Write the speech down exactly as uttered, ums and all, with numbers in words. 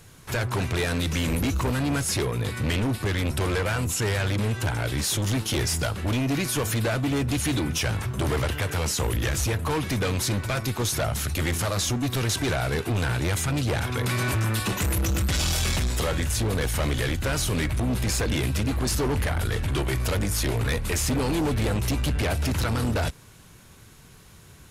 Compleanni bimbi con animazione, menù per intolleranze alimentari su richiesta, un indirizzo affidabile e di fiducia, dove varcata la soglia si è accolti da un simpatico staff che vi farà subito respirare un'aria familiare. Tradizione e familiarità sono i punti salienti di questo locale, dove tradizione è sinonimo di antichi piatti tramandati.